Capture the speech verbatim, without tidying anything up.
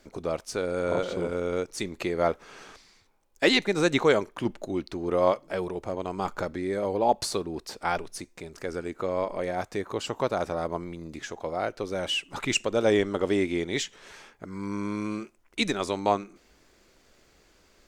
kudarc uh, címkével. Egyébként az egyik olyan klubkultúra Európában a Maccabi, ahol abszolút árucikként kezelik a, a játékosokat, általában mindig sok a változás, a kispad elején, meg a végén is. Mm, idén azonban